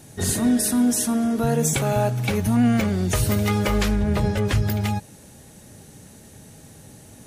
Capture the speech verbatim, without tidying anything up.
सुन सुन सुन बरसात की धुन सुन।